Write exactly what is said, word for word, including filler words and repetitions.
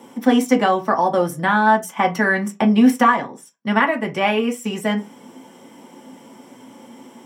a place to go for all those nods, head turns, and new styles. No matter the day, season,